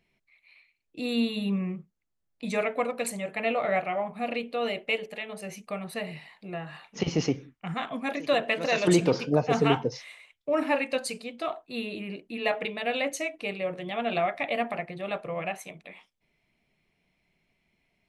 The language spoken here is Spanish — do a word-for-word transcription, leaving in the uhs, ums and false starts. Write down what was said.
Y, y yo recuerdo que el señor Canelo agarraba un jarrito de peltre, no sé si conoces la, Sí, sí, sí. ajá, un jarrito de Sí, peltre los de los azulitos, chiquiticos, las ajá, azulitas. un jarrito chiquito y, y la primera leche que le ordeñaban a la vaca era para que yo la probara siempre.